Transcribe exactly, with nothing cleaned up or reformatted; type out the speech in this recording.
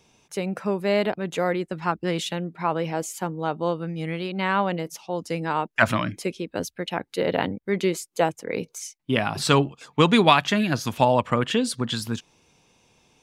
in COVID, majority of the population probably has some level of immunity now, and it's holding up Definitely. to keep us protected and reduce death rates. Yeah. So we'll be watching as the fall approaches, which is the